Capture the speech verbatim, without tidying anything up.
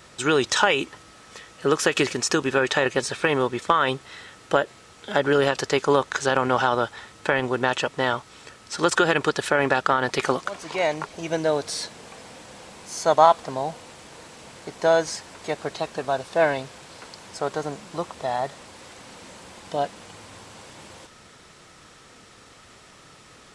It's really tight. It looks like it can still be very tight against the frame. It'll be fine, but I'd really have to take a look because I don't know how the fairing would match up now. So let's go ahead and put the fairing back on and take a look. Once again, even though it's suboptimal, it does get protected by the fairing, so it doesn't look bad, but